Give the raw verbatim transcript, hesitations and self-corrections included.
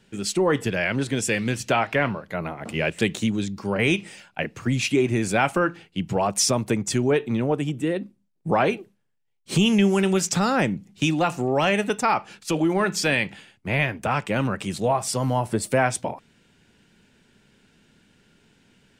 the story today. I'm just going to say I miss Doc Emmerich on hockey. I think he was great. I appreciate his effort. He brought something to it. And you know what he did? Right? He knew when it was time. He left right at the top. So we weren't saying, man, Doc Emmerich, he's lost some off his fastball.